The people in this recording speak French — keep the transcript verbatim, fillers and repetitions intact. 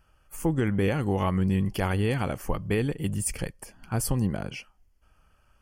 Fogelberg aura mené une carrière à la fois belle et discrète, à son image.